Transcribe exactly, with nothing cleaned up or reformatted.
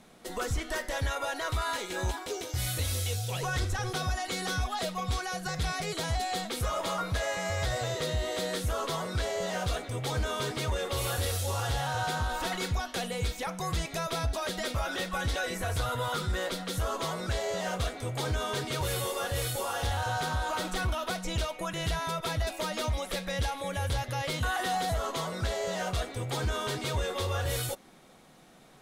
Basitata na bana mayo Wanchanga wale lila webo mula zaka ila e Sobombe, sobombe Abantu kuno ni webo manekuala Fedi kwa kale ifya kuvika wakote Pame pando isa sobombe, sobombe Abantu kuno ni webo manekuala Wanchanga batilo kudila wale fayo musepela mula zaka ila e Sobombe, abantu kuno ni webo manekuala